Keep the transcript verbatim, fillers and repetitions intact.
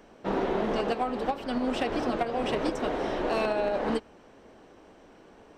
d'avoir le droit finalement au chapitre, on n'a pas le droit au chapitre. Euh, on est